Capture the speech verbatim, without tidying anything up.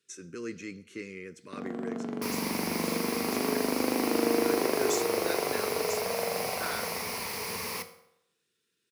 and Billie Jean King against Bobby Riggs. And I think there's some that now that's